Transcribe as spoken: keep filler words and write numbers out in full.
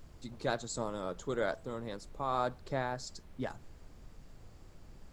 You can catch us on uh, Twitter at Thronehands Podcast. Yeah.